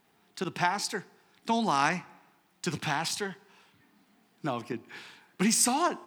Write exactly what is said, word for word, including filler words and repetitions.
To the pastor. Don't lie. To the pastor. No, I'm kidding. But he saw it.